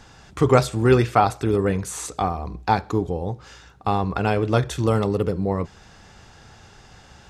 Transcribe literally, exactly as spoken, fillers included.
progressed really fast through the ranks um, at Google, um, and I would like to learn a little bit more.